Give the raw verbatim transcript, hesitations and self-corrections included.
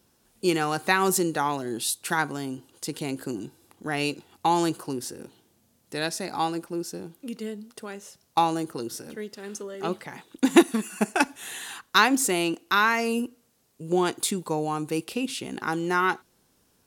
you know, a thousand dollars traveling to Cancun, right? All inclusive. Did I say all inclusive? You did twice. All inclusive. Three times a lady. Okay. I'm saying I want to go on vacation. I'm not